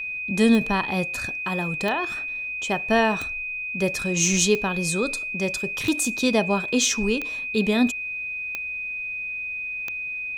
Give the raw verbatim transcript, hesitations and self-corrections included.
de ne pas être à la hauteur, tu as peur d'être jugé par les autres, d'être critiqué, d'avoir échoué, eh bien